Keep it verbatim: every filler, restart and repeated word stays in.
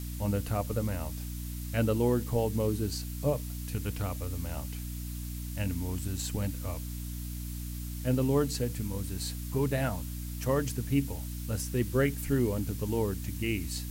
on the top of the mount. And the Lord called Moses up to the top of the mount. And Moses went up. And the Lord said to Moses, Go down, charge the people, lest they break through unto the Lord to gaze